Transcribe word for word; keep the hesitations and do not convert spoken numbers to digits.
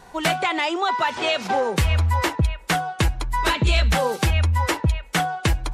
Kuleta na imwe patebo. Patebo.